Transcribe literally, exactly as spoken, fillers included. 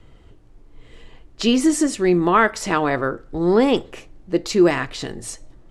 Jesus' remarks, however, link the two actions.